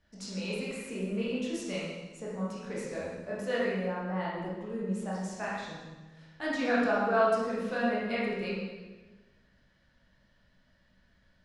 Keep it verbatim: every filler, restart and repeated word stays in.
To me is exceedingly interesting, said Monte Cristo, observing the young man with a gloomy satisfaction. And you have done well to confirm in everything